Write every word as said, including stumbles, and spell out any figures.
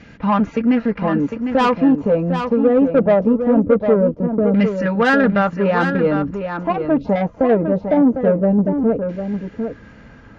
Upon significant self-heating to raise the body temperature of the thermostat well above the ambient temperature so the sensor then detects